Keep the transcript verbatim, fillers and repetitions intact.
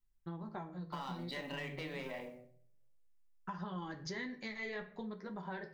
होगा का, काफी हाँ, नई टेक्नोलॉजी जनरेटिव है। एआई। हाँ जेन एआई आपको मतलब हर